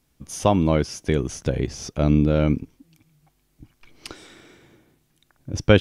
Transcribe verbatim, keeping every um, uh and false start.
some noise still stays, and um, especially